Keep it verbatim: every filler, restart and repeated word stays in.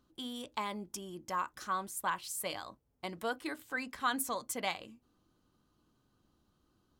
E N D dot com slash sale and book your free consult today.